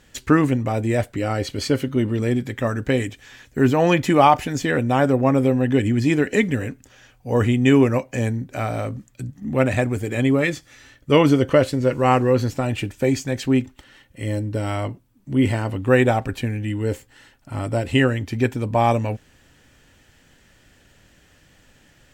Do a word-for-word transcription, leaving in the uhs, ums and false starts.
It's proven by the F B I, specifically related to Carter Page. There's only two options here, and neither one of them are good. He was either ignorant or he knew and, and uh, went ahead with it anyways. Those are the questions that Rod Rosenstein should face next week, and uh, we have a great opportunity with uh, that hearing to get to the bottom of